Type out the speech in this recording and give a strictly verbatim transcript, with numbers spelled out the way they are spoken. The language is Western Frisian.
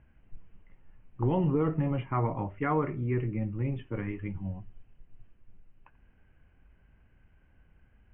Guon wurknimmers hawwe al fjouwer jier gjin loonsferheging hân.